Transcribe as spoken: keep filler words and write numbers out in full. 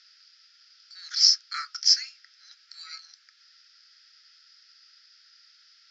Курс акций «Лукойл».